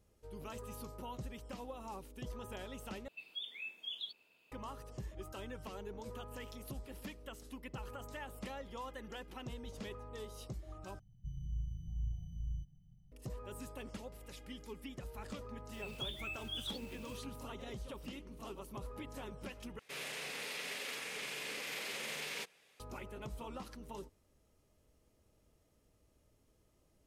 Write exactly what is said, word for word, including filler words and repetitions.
Du weißt, ich supporte dich dauerhaft. Ich muss ehrlich sein, gemacht. Ist deine Wahrnehmung tatsächlich so gefickt, dass du gedacht hast, der ist geil? Ja, den Rapper nehme ich mit. Ich hab... Das ist dein Kopf, der spielt wohl wieder verrückt mit dir. Und dein verdammtes Rumgenuschel feier ich auf jeden Fall. Was macht bitte ein Battle Rap? Bei deinem Flow lachen wollt.